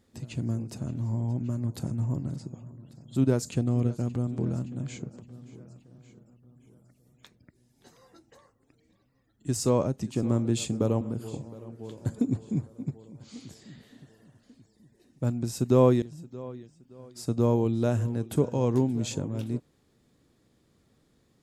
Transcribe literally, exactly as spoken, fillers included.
که من تنها منو تنها نذار، زود از کنار قبرم بلند نشد. یه ساعتی که من بشین برام بخواب. من به صدای صدا و لحن تو آروم میشم علی.